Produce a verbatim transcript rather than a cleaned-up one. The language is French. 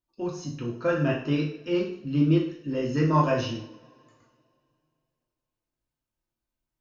aussitôt colmaté et limite les hémorragies.